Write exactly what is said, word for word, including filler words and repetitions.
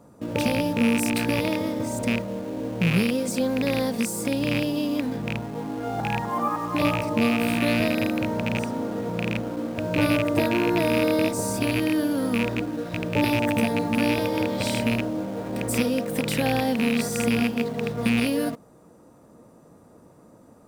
Cables twisted in ways you've never seen. Make new friends, make them miss you, make them wish you could take the driver's seat and you